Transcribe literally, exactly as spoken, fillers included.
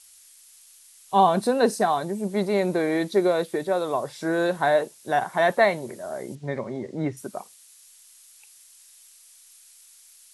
哦，真的像，就是毕竟对于这个学校的老师还来还来带你的那种意意思吧。